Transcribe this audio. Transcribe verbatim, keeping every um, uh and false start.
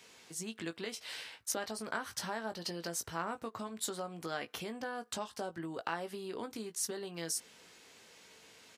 Sie glücklich. zweitausendacht heiratete das Paar, bekommt zusammen drei Kinder, Tochter Blue Ivy und die Zwillinge